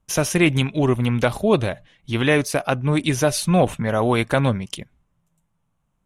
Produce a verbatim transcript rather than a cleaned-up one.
со средним уровнем дохода являются одной из основ мировой экономики.